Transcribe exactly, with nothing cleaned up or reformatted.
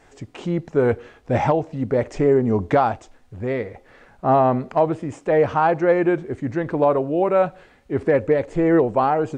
to keep the, the healthy bacteria in your gut there. Um, obviously stay hydrated. If you drink a lot of water, if that bacteria or virus